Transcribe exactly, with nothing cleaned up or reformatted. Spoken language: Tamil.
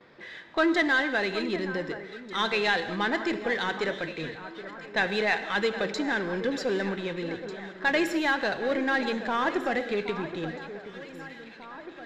கொஞ்ச நாள் வரையில் இருந்தது. ஆகையால் மனத்திற்குள் ஆத்திரப்பட்டேன். தவிர அதை பற்றி நான் ஒன்றும் சொல்ல முடியவில்லை. கடைசியாக ஒரு நாள் என் காது பட கேட்டுவிட்டேன்.